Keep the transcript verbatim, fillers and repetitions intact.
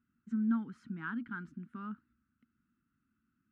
ligesom når smertegrænsen for